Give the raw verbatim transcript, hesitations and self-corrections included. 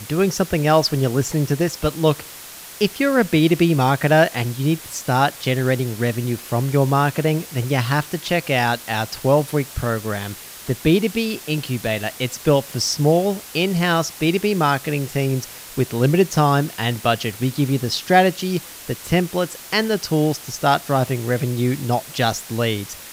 doing something else when you're listening to this, but look, if you're a B two B marketer and you need to start generating revenue from your marketing, then you have to check out our twelve-week program, the B two B Incubator. It's built for small, in-house B two B marketing teams with limited time and budget. We give you the strategy, the templates, and the tools to start driving revenue, not just leads.